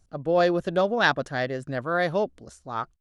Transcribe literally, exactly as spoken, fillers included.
A boy with a noble appetite is never a hopeless lock.